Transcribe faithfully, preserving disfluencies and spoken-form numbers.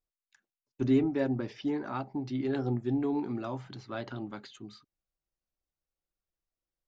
Zudem werden bei vielen Arten die inneren Windungen im Laufe des weiteren Wachstums.